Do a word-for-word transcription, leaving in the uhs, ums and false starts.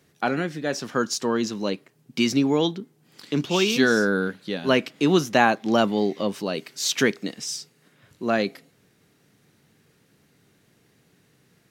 I don't know if you guys have heard stories of, like, Disney World employees. Sure, yeah. Like, it was that level of, like, strictness. Like,